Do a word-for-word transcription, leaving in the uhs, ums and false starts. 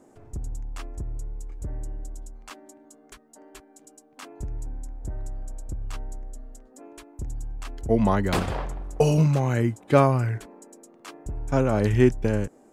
Oh my god. Oh my god. How did I hit that?